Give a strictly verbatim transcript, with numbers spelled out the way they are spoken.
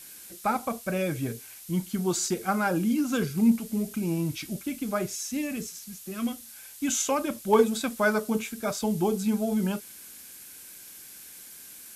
etapa prévia em que você analisa junto com o cliente o que, que vai ser esse sistema e só depois você faz a quantificação do desenvolvimento.